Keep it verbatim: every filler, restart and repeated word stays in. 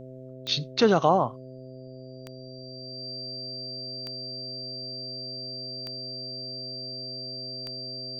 진짜 작아.